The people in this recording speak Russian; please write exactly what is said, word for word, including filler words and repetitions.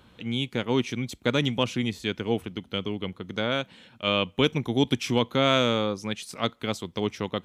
Они, короче, ну, типа, когда они в машине сидят и рофлят друг над другом, когда э, Бэтмен какого-то чувака, значит, а как раз вот того чувака,